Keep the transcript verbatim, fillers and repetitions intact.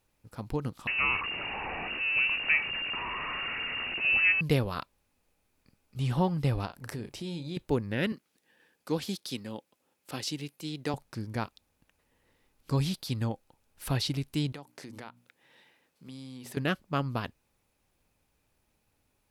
คำพูดของเขาเดวะนิฮงเดวะคือที่ญี่ปุ่นนั้นโกฮิกิโนะฟาซิลิตี้ด็อกกะโกฮิกิโนะฟาซิลิตี้ด็อกกะมีสุนัขบำบัด